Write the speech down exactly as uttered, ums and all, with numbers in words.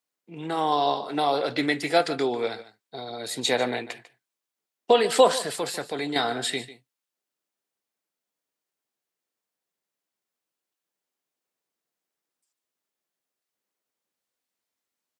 No, no, ho dimenticato dove, eh, sinceramente. Poli- forse, forse a Polignano, sì.